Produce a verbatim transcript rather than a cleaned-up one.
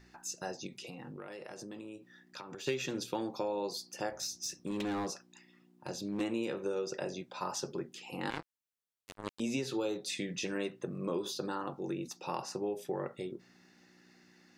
as you can, right? As many conversations, phone calls, texts, emails, as many of those as you possibly can. The easiest way to generate the most amount of leads possible for a